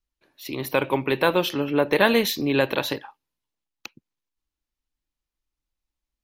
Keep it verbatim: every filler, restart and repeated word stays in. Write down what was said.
sin estar completados los laterales ni la trasera.